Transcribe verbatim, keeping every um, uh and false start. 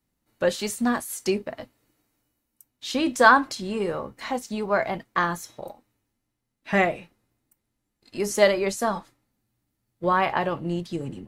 but she's not stupid. She dumped you because you were an asshole. Hey, you said it yourself. Why I don't need you anymore.